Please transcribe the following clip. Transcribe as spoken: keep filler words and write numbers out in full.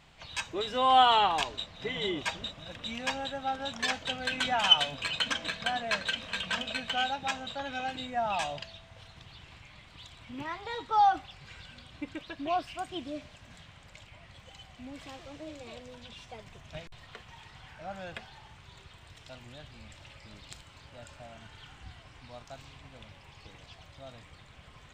কই যাও কি কি হতে বাজার করতে পারি যাও আরে মুখে সারা বাজার তারে ফেলা দিও ম্যান্ডেল কো মোস পকি দে মুসা করে না আমি স্টার্ট দে আরে তার বুঝা কি আচ্ছা বরকাত দিতে দাও চলে